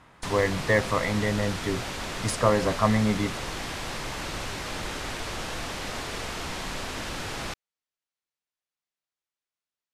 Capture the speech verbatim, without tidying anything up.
were therefore intended to discourage a community